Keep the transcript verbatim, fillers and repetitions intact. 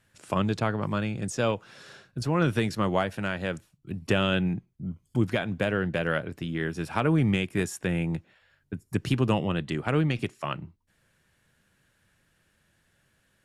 fun to talk about money. And so it's one of the things my wife and I have done, we've gotten better and better at it the years, is how do we make this thing that the people don't want to do? How do we make it fun?